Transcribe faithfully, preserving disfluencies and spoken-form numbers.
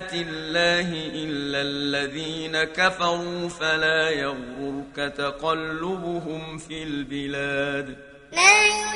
الله إلا الذين كفروا فلا يغررك تقلبهم في البلاد.